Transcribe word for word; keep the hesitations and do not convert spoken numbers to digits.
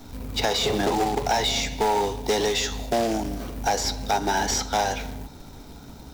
چشم او اشک و دلش خون از غم اصغر.